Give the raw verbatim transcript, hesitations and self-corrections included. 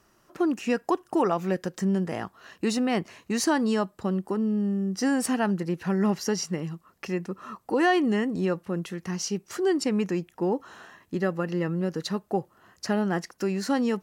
이어폰 귀에 꽂고 러브레터 듣는데요. 요즘엔 유선 이어폰 꽂은 사람들이 별로 없어지네요. 그래도 꼬여있는 이어폰 줄 다시 푸는 재미도 있고 잃어버릴 염려도 적고 저는 아직도 유선 이어폰